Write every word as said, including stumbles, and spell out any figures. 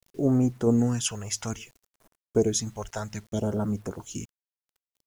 Un mito no es una historia, pero es importante para la mitología.